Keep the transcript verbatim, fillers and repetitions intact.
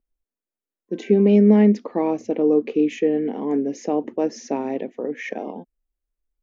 The two main lines cross at a location on the southwest side of Rochelle.